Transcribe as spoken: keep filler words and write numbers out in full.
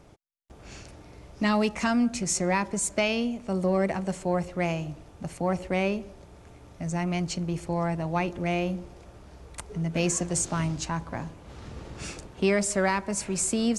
Now we come to Serapis Bey, the Lord of the Fourth Ray. The fourth ray, as I mentioned before, the white ray in the base of the spine chakra. Here Serapis receives